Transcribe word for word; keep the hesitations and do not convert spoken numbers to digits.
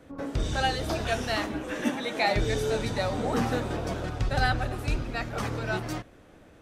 Talán ezt inkább nem publikáljuk ezt a videót. Talán majd az Inkinek, amikor a